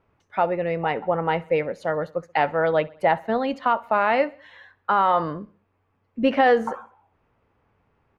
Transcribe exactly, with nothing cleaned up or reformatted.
probably going to be my one of my favorite Star Wars books ever. Like definitely top five, um, because